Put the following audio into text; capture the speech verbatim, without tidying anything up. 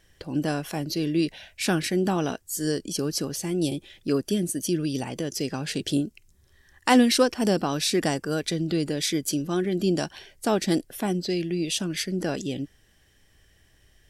童的犯罪率上升到了自一九九三年有电子记录以来的最高水平。艾伦说，他的保释改革针对的是警方认定的造成犯罪率上升的严